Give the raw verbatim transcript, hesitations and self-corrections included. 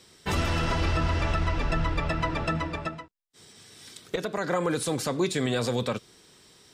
Это программа «Лицом к событию». Меня зовут Артем.